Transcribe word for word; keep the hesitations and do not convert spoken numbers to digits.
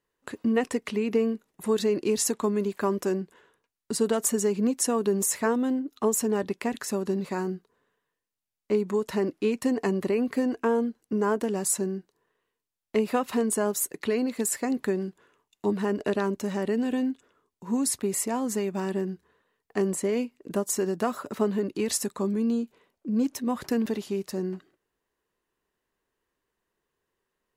nette kleding voor zijn eerste communicanten, zodat ze zich niet zouden schamen als ze naar de kerk zouden gaan. Hij bood hen eten en drinken aan na de lessen. Hij gaf hen zelfs kleine geschenken om hen eraan te herinneren hoe speciaal zij waren, en zei dat ze de dag van hun eerste communie niet mochten vergeten.